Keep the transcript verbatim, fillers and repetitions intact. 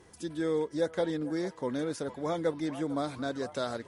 studio ya karindwi Colonel Sara ku buhanga bw'ibyuma Nadia Tahari.